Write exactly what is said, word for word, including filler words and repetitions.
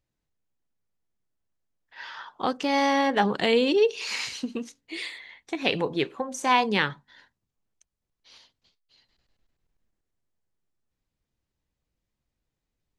Ok, đồng ý. Chắc hẹn một dịp không xa nhờ.